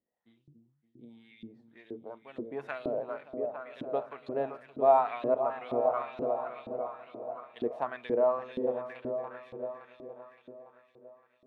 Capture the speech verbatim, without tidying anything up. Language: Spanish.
y eh, bueno, empieza, la, empieza el Plus Fortunel, va a dar la prueba, el examen de grado de